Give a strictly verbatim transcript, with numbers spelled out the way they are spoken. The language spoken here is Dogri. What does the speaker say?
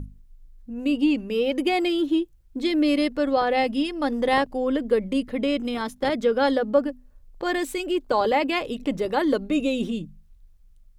मिगी मेद गै नेईं ही जे मेरे परोआरै गी मंदरै कोल गड्डी खढेरने आस्तै जगह लब्भग, पर असें गी तौले गै इक जगह लब्भी गेई ही।